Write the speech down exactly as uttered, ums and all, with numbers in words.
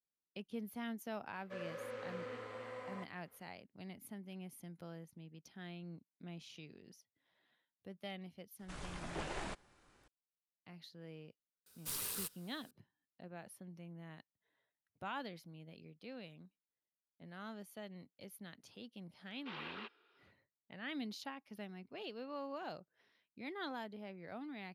It can sound so obvious on on the outside when it's something as simple as maybe tying my shoes. But then if it's something like actually, you know, speaking up about something that bothers me that you're doing, and all of a sudden it's not taken kindly, and I'm in shock 'cause I'm like, "Wait, whoa, whoa, whoa. You're not allowed to have your own reaction